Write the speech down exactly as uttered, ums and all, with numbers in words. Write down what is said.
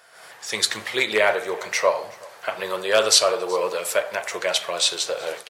things completely out of your control happening on the other side of the world that affect natural gas prices that are